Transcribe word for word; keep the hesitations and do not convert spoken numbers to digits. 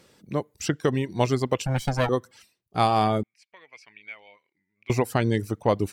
No przykro mi, może zobaczymy się za rok, a sporo was ominęło, dużo fajnych wykładów